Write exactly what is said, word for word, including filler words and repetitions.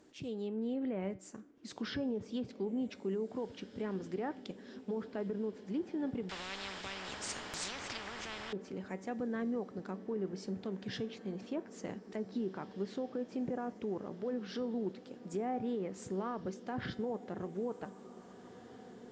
Исключением не является. Искушение съесть клубничку или укропчик прямо с грядки может обернуться длительным пребыванием в больнице. Если вы заметили хотя бы намек на какой-либо симптом кишечной инфекции, такие как высокая температура, боль в желудке, диарея, слабость, тошнота, рвота,